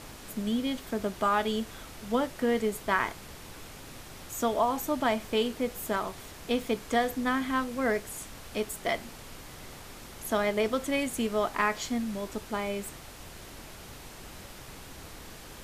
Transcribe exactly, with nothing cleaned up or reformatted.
needed for the body, what good is that? So also by faith itself, if it does not have works, it's dead. So I label today's Devo, action multiplies